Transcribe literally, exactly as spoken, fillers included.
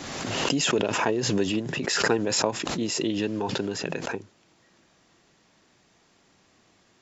These were the highest virgin peaks climbed by Southeast Asian mountaineers at that time.